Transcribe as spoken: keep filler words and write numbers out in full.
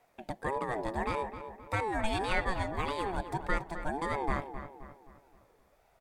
கொண்டு வந்ததுடன் தன்னுடைய ஞாபகங்களையும் ஒத்து பார்த்து கொண்டு வந்தார்.